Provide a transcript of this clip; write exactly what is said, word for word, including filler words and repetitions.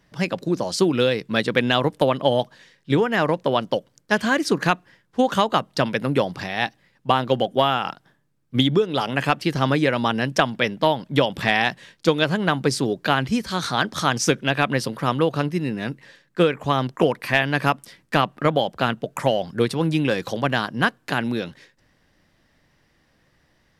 ให้กับคู่ต่อสู้เลยไม่จะเป็นแนวรบตะวันออกหรือว่าแนวรบตะวันตกแต่ท้ายที่สุดครับพวกเขากับจำเป็นต้องยอมแพ้บางก็บอกว่ามีเบื้องหลังนะครับที่ทำให้เยอรมันนั้นจำเป็นต้องยอมแพ้จนกระทั่งนำไปสู่การที่ทหารผ่านศึกนะครับในสงครามโลกครั้งที่หนึ่งนั้นเกิดความโกรธแค้นนะครับกับระบอบการปกครองโดยเฉพาะยิ่งเลยของบรรดานักการเมือง